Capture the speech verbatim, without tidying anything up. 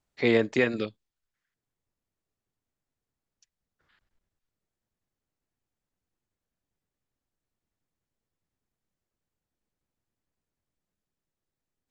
Que entiendo.